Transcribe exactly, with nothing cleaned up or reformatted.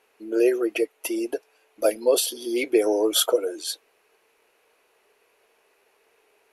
rejected by most liberal scholars.